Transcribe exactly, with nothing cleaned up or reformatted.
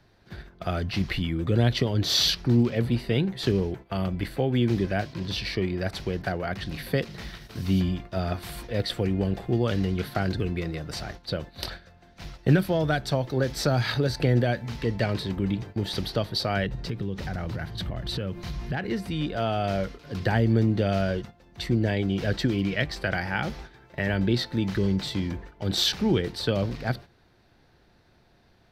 uh, G P U. We're going to actually unscrew everything. So um, before we even do that, and just to show you that's where that will actually fit the uh, X forty-one cooler, and then your fan is going to be on the other side. So enough of all that talk. Let's uh, let's get that get down to the gritty. Move some stuff aside. Take a look at our graphics card. So that is the uh, Diamond uh, two ninety uh, two eighty X that I have, and I'm basically going to unscrew it. So I have